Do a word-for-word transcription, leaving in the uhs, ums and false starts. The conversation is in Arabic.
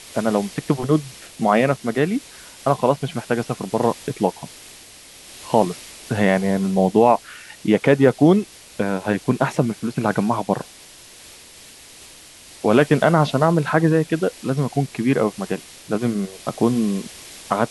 فانا لو مسكت بنود معينه في مجالي، انا خلاص مش محتاج اسافر بره اطلاقا خالص. يعني الموضوع يكاد يكون آه، هيكون احسن من الفلوس اللي هجمعها بره. ولكن انا عشان اعمل حاجه زي كده لازم اكون كبير قوي في مجالي، لازم اكون قعدت